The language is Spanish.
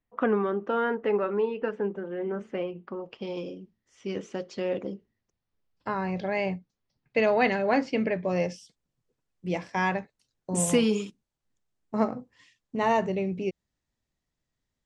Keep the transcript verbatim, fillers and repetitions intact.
con un montón, tengo amigos, entonces no sé, como que sí está chévere. Ay, re. Pero bueno, igual siempre podés viajar o, Sí, o nada te lo impide.